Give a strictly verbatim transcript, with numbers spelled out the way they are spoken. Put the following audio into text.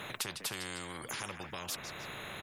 to, to Hannibal Basket.